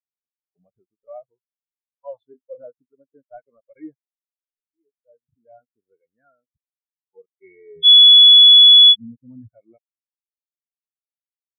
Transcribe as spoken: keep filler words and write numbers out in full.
cómo hacer su trabajo, o, o sea, simplemente estaba con la parrilla. Y a veces le daban sus regañadas, porque no sé manejar la